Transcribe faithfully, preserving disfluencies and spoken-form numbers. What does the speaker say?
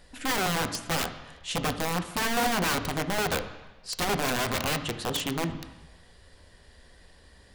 After a moment's thought, she began firing away to the boulder, still going over objects as she went.